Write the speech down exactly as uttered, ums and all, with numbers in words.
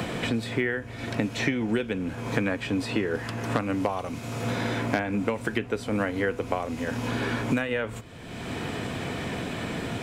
here and two ribbon connections here, front and bottom. And don't forget this one right here at the bottom here. Now you have